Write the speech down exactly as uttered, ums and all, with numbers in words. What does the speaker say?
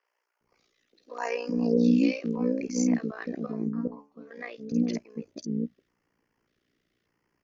Ngo hari nk'igihe bumvise abantu bavuga ko Corona itica imiti